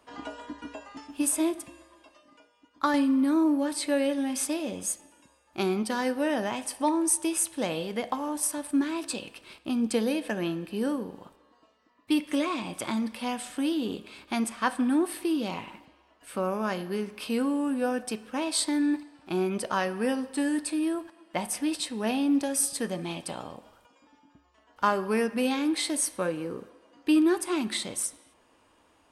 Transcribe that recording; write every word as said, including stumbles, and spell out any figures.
He said, I know what your illness is, and I will at once display the arts of magic in delivering you. Be glad and carefree, and have no fear, for I will cure your depression, and I will do to you that which rain does to the meadow. I will be anxious for you. Be not anxious.